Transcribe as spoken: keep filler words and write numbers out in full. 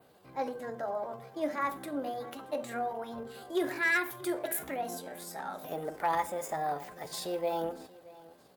a little doll. You have to make a drawing. You have to express yourself. In the process of achieving